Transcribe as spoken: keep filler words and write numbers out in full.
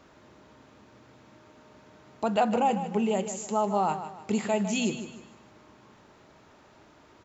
подобрать блядь слова приходи